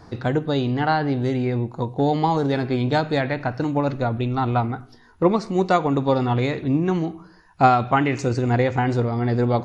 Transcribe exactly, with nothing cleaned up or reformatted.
கடுப்பாக என்னடா அது வெறி கோவமாக வருது எனக்கு எங்கேயா போய் யார்ட்டையா கத்தணும் போல இருக்குது அப்படின்லாம் இல்லாமல் ரொம்ப ஸ்மூத்தாக கொண்டு போகிறதுனாலேயே இன்னமும் பாண்டியன் ஸ்டோர்ஸுக்கு நிறைய ஃபேன்ஸ் வருவாங்கன்னு எதிர்பார்க்க